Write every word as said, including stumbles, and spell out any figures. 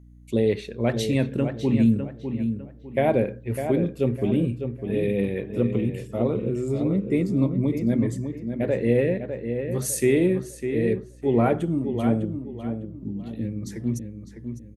Flecha. Lá tinha trampolim. Cara, eu fui no trampolim, é, trampolim que fala, às vezes eu não entendo no- muito, né? Mas, cara, é você é, pular de um, de um, de um- de- eu não sei como,